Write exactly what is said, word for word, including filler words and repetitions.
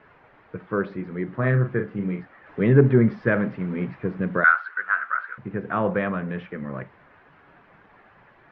the first season. We planned for fifteen weeks. We ended up doing seventeen weeks because Nebraska, or not Nebraska, because Alabama and Michigan were like